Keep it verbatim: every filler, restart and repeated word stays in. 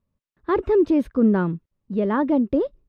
అర్థం చేసుకుందాం. ఎలాగంటే